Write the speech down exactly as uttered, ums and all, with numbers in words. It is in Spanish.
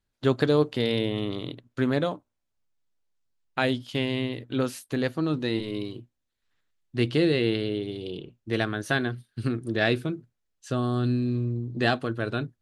Yo creo que primero hay que los teléfonos de ¿de qué? De de la manzana de iPhone son de Apple, perdón.